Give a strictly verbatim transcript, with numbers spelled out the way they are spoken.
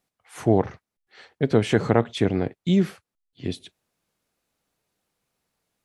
for. Это вообще характерно. If есть